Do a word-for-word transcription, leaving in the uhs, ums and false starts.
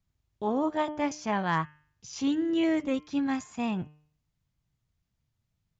大型車は進入できません。